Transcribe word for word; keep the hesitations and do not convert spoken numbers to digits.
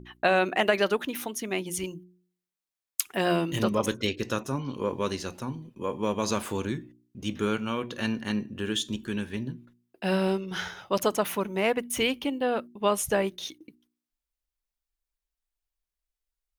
Ehm, en dat ik dat ook niet vond in mijn gezin. Ehm, En dat wat was betekent dat dan? Wa wat is dat dan? Wa wat was dat voor u, die burn-out en en de rust niet kunnen vinden? Ehm, wat dat dat voor mij betekende, was dat ik